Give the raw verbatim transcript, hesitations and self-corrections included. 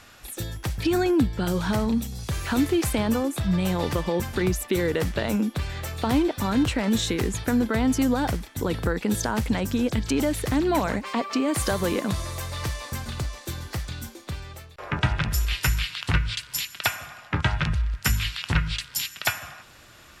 Feeling boho? Comfy sandals nail the whole free-spirited thing. Find on-trend shoes from the brands you love, like Birkenstock, Nike, Adidas, and more at D S W.